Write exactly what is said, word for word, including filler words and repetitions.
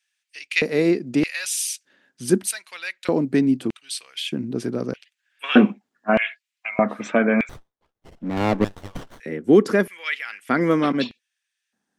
aka D S siebzehn Collector und Benito. Grüße euch. Schön, dass ihr da seid. Hi. Hi Markus, hi Dennis. Na, ey, wo treffen wir euch an? Fangen wir mal mit